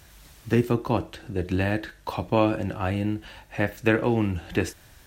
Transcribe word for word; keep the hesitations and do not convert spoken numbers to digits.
They forgot that lead, copper and iron have their own destiny.